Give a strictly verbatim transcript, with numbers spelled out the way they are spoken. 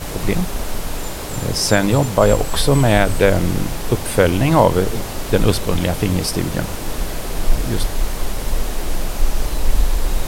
problem. Sen jobbar jag också med uppföljning av den ursprungliga fingerstudien. Just